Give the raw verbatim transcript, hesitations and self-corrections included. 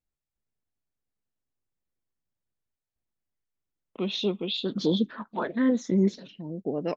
不是不是，只是我认识一些韩国的